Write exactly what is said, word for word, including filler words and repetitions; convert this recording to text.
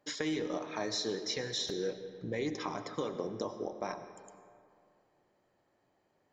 菲尔还是天使梅塔特隆的伙伴。